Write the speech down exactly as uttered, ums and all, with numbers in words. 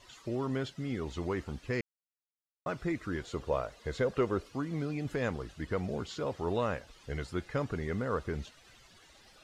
Four missed meals away from chaos. My Patriot Supply has helped over three million families become more self-reliant and is the company Americans